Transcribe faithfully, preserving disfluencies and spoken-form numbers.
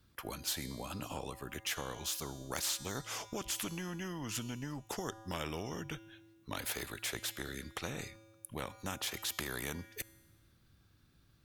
One scene one, Oliver to Charles the Wrestler. What's the new news in the new court, my lord? My favorite Shakespearean play. Well, not Shakespearean.